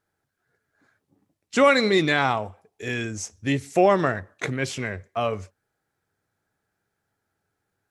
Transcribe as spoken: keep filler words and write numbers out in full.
Joining me now is the former commissioner of